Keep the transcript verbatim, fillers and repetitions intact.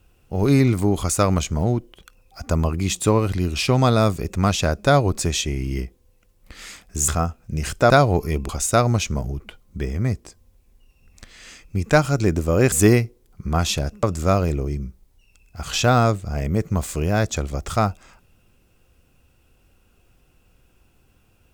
הואיל והוא חסר משמעות, אתה מרגיש צורך לרשום עליו את מה שאתה רוצה שיהיה. זכה נכתב, אתה רואה בו חסר משמעות באמת. מתחת לדברך זה מה שאתה דבר אלוהים. עכשיו האמת מפריעה את שלוותך,